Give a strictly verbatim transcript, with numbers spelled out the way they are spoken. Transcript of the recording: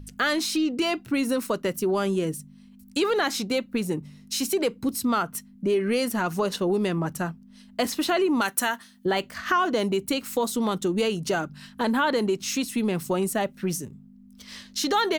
and she dey prison for thirty-one years. Even as she dey prison, she still dey put mouth, dey raise her voice for women matter, especially matter like how dem dey take force woman to wear hijab and how dem dey treat women for inside prison. She don dey